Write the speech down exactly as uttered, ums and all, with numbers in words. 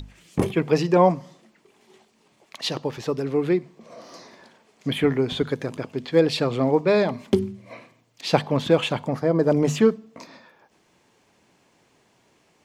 Monsieur le Président, cher professeur Delvolvé, Monsieur le secrétaire perpétuel, cher Jean Robert, chers consoeurs, chers confrères, mesdames, messieurs,